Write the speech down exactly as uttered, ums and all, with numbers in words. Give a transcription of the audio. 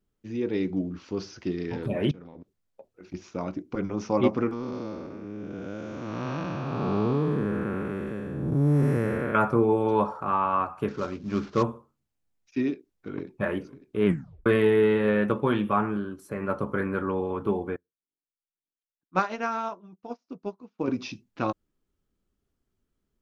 Visir e Gulfos che Ok. c'eravamo un po' prefissati. Poi non so la E nato a Keflavik, giusto? Sì, re- Ok. sì. E poi, dopo il van sei andato a prenderlo dove? Ma era un posto poco fuori città,